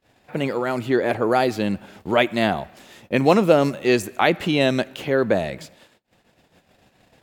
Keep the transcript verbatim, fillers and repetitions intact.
happening around here at Horizon right now. And one of them is I P M care bags.